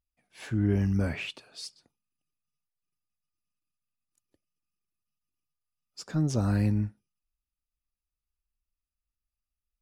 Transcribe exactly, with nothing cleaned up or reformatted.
fühlen möchtest. Es kann sein,